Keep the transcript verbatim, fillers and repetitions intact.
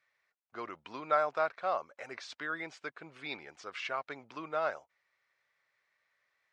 Go to Blue Nile dot com and experience the convenience of shopping Blue Nile.